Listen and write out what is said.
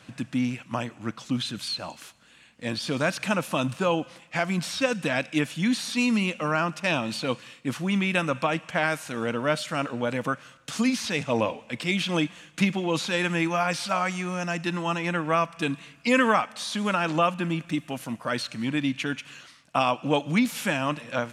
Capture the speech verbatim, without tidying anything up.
to be my reclusive self. And so that's kind of fun. Though, having said that, if you see me around town, so if we meet on the bike path or at a restaurant or whatever, please say hello. Occasionally, people will say to me, well, I saw you and I didn't want to interrupt. And interrupt. Sue and I love to meet people from Christ Community Church. Uh, what we found, uh,